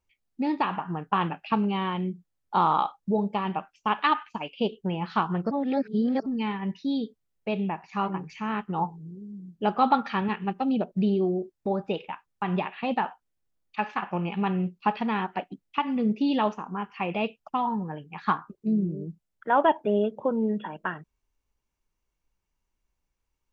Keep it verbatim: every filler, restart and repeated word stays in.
เนื่องจากแบบเหมือนปานแบบทำงานเอ่อวงการแบบสตาร์ทอัพสายเทคเนี้ยค่ะมันก็เรื่องนี้เรื่องงานที่เป็นแบบชาวต่างชาติเนาะแล้วก็บางครั้งอ่ะมันต้องมีแบบดีลโปรเจกต์อ่ะปันอยากให้แบบทักษะตรงเนี้ยมันพัฒนาไปอีกขั้นหนึ่งที่เราสามารถใช้ได้คล่องอะไรอย่างเงี้ยค่ะ อืมแล้วแบบนี้คุณสายป่าน